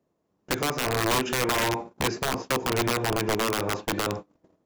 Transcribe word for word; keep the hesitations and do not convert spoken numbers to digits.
Because I'm a wheelchair-bound, it's not so convenient for me to go to the hospital.